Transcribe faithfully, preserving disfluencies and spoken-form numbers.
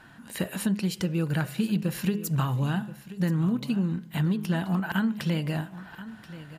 veröffentlichte Biografie über Fritz Bauer, den mutigen Ermittler und Ankläger,